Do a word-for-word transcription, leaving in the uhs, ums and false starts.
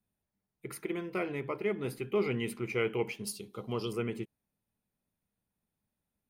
Экскрементальные потребности тоже не исключают общности, как можно заметить.